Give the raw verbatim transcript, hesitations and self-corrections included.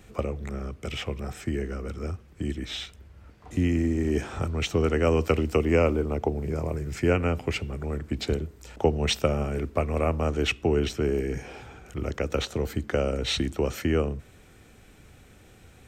para una persona ciega, ¿verdad? Iris. Y a nuestro delegado territorial en la Comunidad Valenciana, José Manuel Pichel, cómo está el panorama después de la catastrófica situación